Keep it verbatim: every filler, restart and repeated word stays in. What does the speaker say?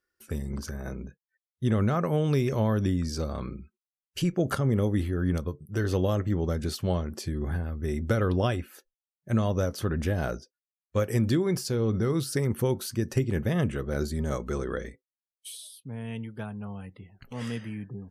things. And, you know, not only are these um, people coming over here, you know, the, there's a lot of people that just want to have a better life and all that sort of jazz. But in doing so, those same folks get taken advantage of, as you know, Billy Ray. Man, you got no idea. Well, maybe you do.